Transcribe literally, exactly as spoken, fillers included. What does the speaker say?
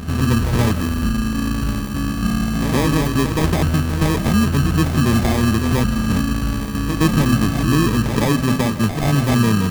in dem Kreise. Vorher wird das Assistell an und zwischen den Beinen geklopft. So kann sich Müll und Streusel dort nicht ansammeln.